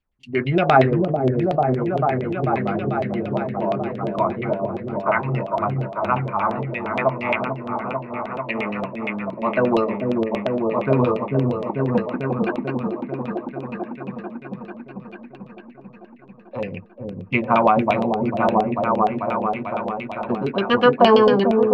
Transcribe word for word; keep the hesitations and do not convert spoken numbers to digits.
เดี๋ยวนี้ระบายเร็วระบายเร็วระบายเร็วระบายเร็วระบายเร็วระบายเร็วก่อนก่อนก่อนที่แบบล้างเนี่ยก่อนล้างเท้าเนี่ยไม่ต้องแอบล้างเท้าไม่ต้องไม่ต้องเออวอเตอร์เวิร์กวอเตอร์เวิร์กวอเตอร์เวิร์กวอเตอร์เวิร์กวอเตอร์เวิร์กวอเตอร์เวิร์กวอเตอร์เวิร์กวอเตอร์เวิร์กวอเตอร์เวิร์กเออเออกินทาไว้ไว้ไว้ทาไว้ทาไว้ทาไว้ทาไว้ตึ๊ดตึ๊ดตึ๊ดตึ๊ด